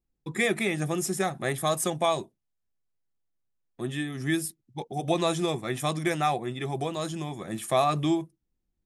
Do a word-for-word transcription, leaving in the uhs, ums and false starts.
Ok, ok, a gente tá falando do C S A, mas a gente fala de São Paulo, onde o juiz rou- roubou nós de novo. A gente fala do Grenal, onde ele roubou nós de novo. A gente fala do